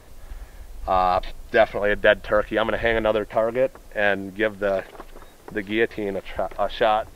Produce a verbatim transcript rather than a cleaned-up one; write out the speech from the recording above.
uh, definitely a dead turkey. I'm going to hang another target and give the, the guillotine a, a shot.